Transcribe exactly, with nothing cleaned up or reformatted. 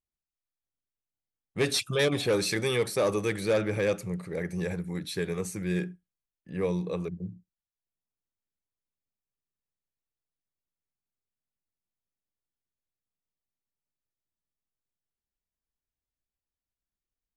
Ve çıkmaya mı çalışırdın yoksa adada güzel bir hayat mı kurardın yani bu üç şeyle nasıl bir yol alırdın?